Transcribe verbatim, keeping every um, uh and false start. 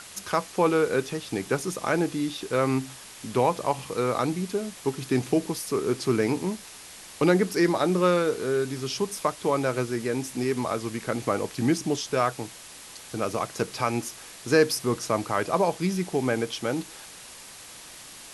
kraftvolle äh, Technik. Das ist eine, die ich ähm, dort auch äh, anbiete, wirklich den Fokus zu, äh, zu lenken. Und dann gibt es eben andere, äh, diese Schutzfaktoren der Resilienz neben, also wie kann ich meinen Optimismus stärken, das sind also Akzeptanz, Selbstwirksamkeit, aber auch Risikomanagement.